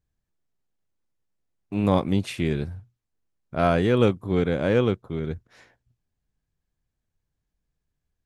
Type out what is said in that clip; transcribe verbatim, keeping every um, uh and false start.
Não, mentira. Aí é loucura, aí é loucura.